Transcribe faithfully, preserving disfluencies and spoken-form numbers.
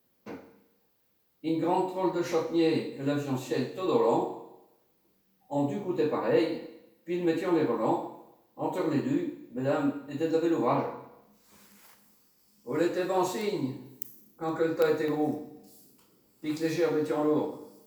Une grande trôle de chopnier que l'avion sied tout au long, en deux côtés pareils, puis nous mettions les volants, entre les deux, mesdames, était de l'ouvrage. On était bon signe quand que le tas était gros, puis que les gerbes étaient lourdes.